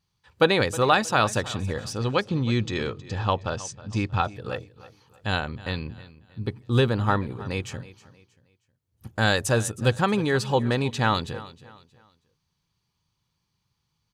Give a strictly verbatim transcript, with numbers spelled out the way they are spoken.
But anyways, the lifestyle section here. So what can you do to help us depopulate um, and be- live in harmony with nature? Uh, it says, the coming years hold many challenges.